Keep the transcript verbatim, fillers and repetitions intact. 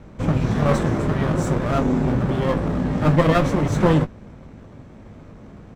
I've got absolutely straight